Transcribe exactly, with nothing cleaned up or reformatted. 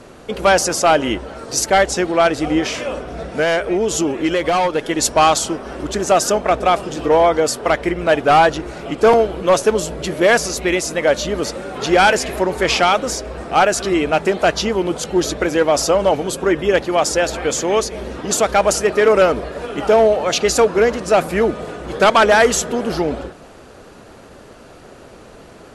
Quem que vai acessar ali? Descartes regulares de lixo, né, uso ilegal daquele espaço, utilização para tráfico de drogas, para criminalidade. Então, nós temos diversas experiências negativas de áreas que foram fechadas, áreas que, na tentativa, no discurso de preservação, não, vamos proibir aqui o acesso de pessoas, isso acaba se deteriorando. Então, acho que esse é o grande desafio, e trabalhar isso tudo junto.